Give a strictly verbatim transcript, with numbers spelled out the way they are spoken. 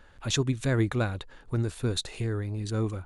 I shall be very glad when the first hearing is over.